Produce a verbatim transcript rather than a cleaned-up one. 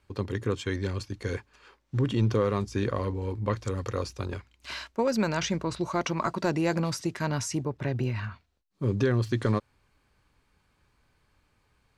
potom prikročuje k diagnostike buď intolerancii alebo bakteriálneho prerastania. Povedzme našim poslucháčom, ako tá diagnostika na SIBO prebieha. Diagnostika na